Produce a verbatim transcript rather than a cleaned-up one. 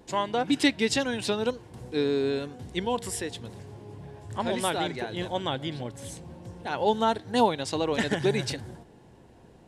Şu anda bir tek geçen oyun sanırım e, Immortal seçmedi. Ama onlar değil, onlar değil Immortals. Yani onlar ne oynasalar oynadıkları için.